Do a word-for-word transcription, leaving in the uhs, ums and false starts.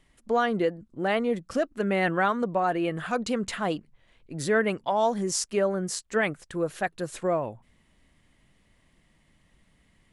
Blinded, Lanyard clipped the man round the body and hugged him tight, exerting all his skill and strength to effect a throw.